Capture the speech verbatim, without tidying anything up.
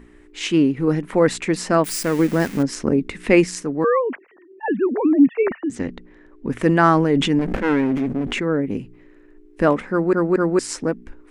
She who had forced herself so relentlessly to face the world as a woman faces it, with the knowledge and the courage of maturity, felt her will slip